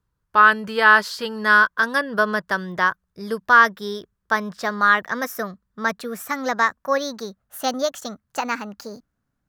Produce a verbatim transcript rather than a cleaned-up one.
ꯄꯥꯟꯗ꯭ꯌꯥꯁꯤꯡꯅ ꯑꯉꯟꯕ ꯃꯇꯝꯗ ꯂꯨꯄꯥꯒꯤ ꯄꯟꯆꯃꯥꯔꯛ ꯑꯃꯁꯨꯡ ꯃꯆꯨ ꯁꯪꯂꯕ ꯀꯣꯔꯤꯒꯤ ꯁꯦꯟꯌꯦꯛꯁꯤꯡ ꯆꯠꯅꯍꯟꯈꯤ꯫